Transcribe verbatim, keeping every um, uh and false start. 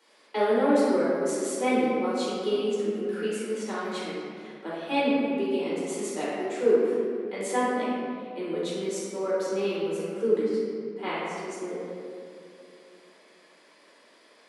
Eleanor's work was suspended while she gazed with increasing astonishment, but Henry began to suspect the truth, and something, in which Miss Thorpe's name was included, passed his lip.